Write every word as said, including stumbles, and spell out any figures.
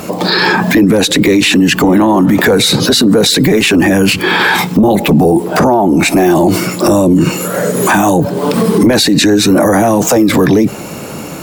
the investigation is going on, because this investigation has multiple prongs now, um, how messages and or how things were leaked